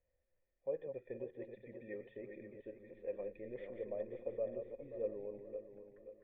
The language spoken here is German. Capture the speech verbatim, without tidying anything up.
Heute befindet sich die Bibliothek im Besitz des Evangelischen Gemeindeverbandes Iserlohn.